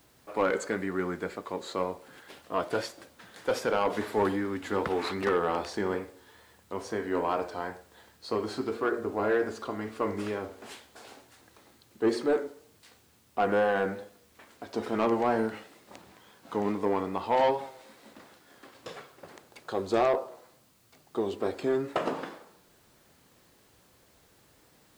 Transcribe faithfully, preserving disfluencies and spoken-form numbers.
but it's going to be really difficult. So uh, test test it out before you drill holes in your uh, ceiling. It'll save you a lot of time. So this is the first, the wire that's coming from the uh, basement, and then I took another wire going to the one in the hall. Comes out, goes back in.